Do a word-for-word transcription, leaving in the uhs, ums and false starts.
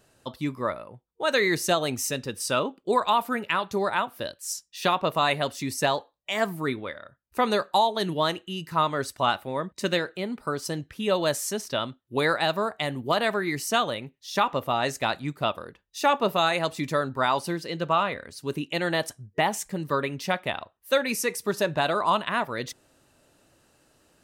help you grow. Whether you're selling scented soap or offering outdoor outfits, Shopify helps you sell everywhere. From their all-in-one e-commerce platform to their in-person P O S system, wherever and whatever you're selling, Shopify's got you covered. Shopify helps you turn browsers into buyers with the internet's best converting checkout, thirty-six percent better on average.